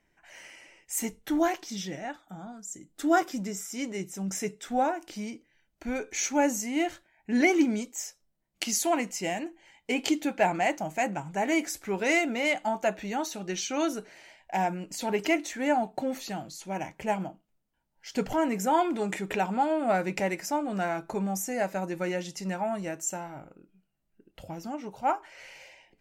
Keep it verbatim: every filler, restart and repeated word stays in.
C'est toi qui gères, hein, c'est toi qui décides, et donc c'est toi qui peux choisir les limites qui sont les tiennes et qui te permettent en fait ben, d'aller explorer, mais en t'appuyant sur des choses euh, sur lesquelles tu es en confiance, voilà, clairement. Je te prends un exemple, donc clairement, avec Alexandre, on a commencé à faire des voyages itinérants il y a de ça trois ans, je crois.